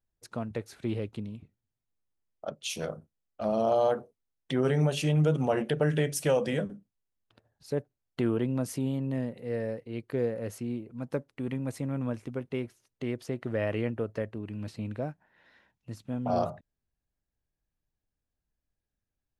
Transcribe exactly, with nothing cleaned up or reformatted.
Context free है कि नहीं। अच्छा, Turing machine with multiple tapes क्या होती है? सर ट्यूरिंग मशीन एक ऐसी, मतलब ट्यूरिंग मशीन में मल्टीपल टेप्स टेप्स एक वेरिएंट होता है ट्यूरिंग मशीन का, जिसमें हम यूज़। हाँ,